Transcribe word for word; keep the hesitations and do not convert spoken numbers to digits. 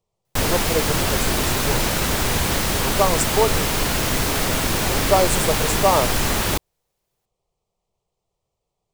Воно переконується до цього. Рука Господня, рука Ісуса Христа